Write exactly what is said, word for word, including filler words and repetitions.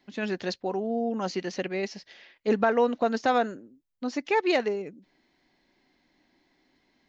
promociones de tres por uno, así de cervezas. El balón, cuando estaban, no sé qué había de,